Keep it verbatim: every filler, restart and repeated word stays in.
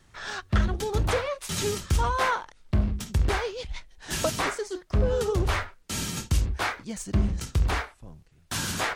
I don't wanna dance too hard, babe, but this is a groove. Yes, it is funky.